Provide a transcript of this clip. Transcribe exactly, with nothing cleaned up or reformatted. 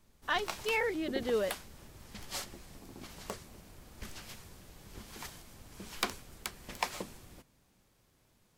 I dare you to do it.